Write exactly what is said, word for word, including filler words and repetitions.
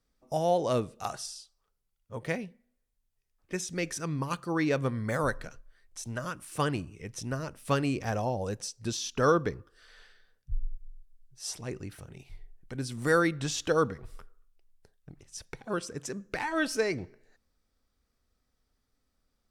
all of us, okay? This makes a mockery of America. It's not funny. It's not funny at all. It's disturbing. Slightly funny, but it's very disturbing. I mean, it's embarrassing. It's embarrassing.